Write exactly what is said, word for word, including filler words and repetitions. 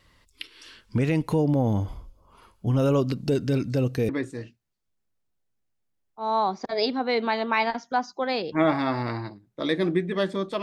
Miren cómo uno de los de, de, de lo que পাইছে ও sir এইভাবে মানে minus plus করে হ্যাঁ হ্যাঁ হ্যাঁ তাহলে এখানে বৃদ্ধি পাইছে হচ্ছে